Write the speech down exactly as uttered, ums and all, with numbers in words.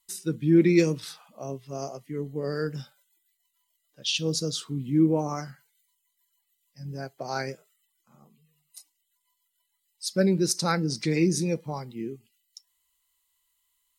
the beauty of of, uh, of your word that shows us who you are, and that by um, spending this time just gazing upon you,